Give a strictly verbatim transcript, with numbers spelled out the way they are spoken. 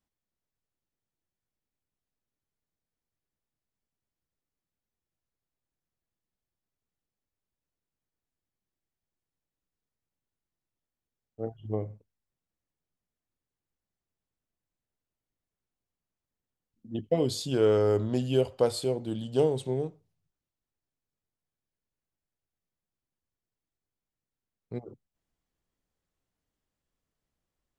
Ouais, je vois. Il n'est pas aussi euh, meilleur passeur de Ligue un en ce moment? Ouais.